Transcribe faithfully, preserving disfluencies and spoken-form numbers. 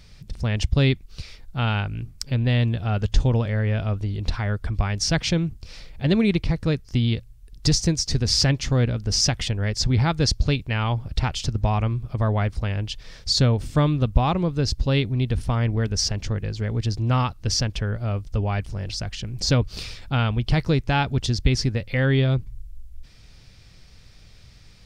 the flange plate, um, and then uh, the total area of the entire combined section. And then we need to calculate the distance to the centroid of the section, right? So we have this plate now attached to the bottom of our wide flange. So from the bottom of this plate, we need to find where the centroid is, right? Which is not the center of the wide flange section. So um, we calculate that, which is basically the area